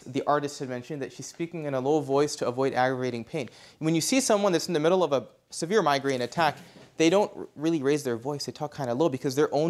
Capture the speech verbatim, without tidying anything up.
The artist had mentioned that she's speaking in a low voice to avoid aggravating pain. When you see someone that's in the middle of a severe migraine attack, they don't really raise their voice. They talk kind of low because their own